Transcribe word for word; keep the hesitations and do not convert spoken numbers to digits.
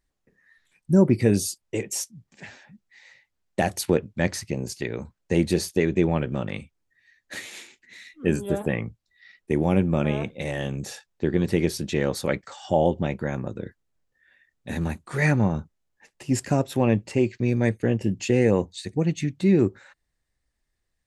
No, because it's that's what Mexicans do. They just they they wanted money is the Yeah. thing. They wanted Yeah. money and they're going to take us to jail. So I called my grandmother and I'm like, Grandma, these cops want to take me and my friend to jail. She's like, what did you do?